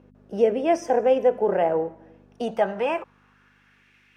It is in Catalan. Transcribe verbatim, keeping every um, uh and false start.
Hi havia servei de correu i també